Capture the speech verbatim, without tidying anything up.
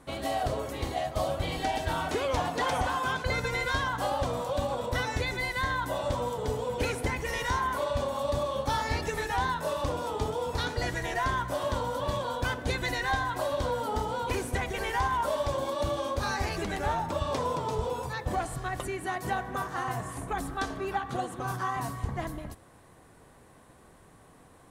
Close my eyes, that means